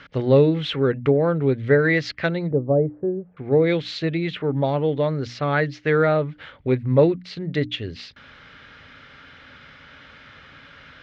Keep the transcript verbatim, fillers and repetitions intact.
The loaves were adorned with various cunning devices. Royal cities were modeled on the sides thereof with moats and ditches.